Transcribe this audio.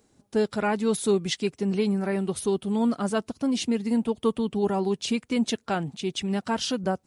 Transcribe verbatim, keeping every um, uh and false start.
ТК радиосу Бишкектин Ленин райондук сотунун азаттыктын ишмердигин токтотуу тууралуу чектен чыккан чечимине каршы дат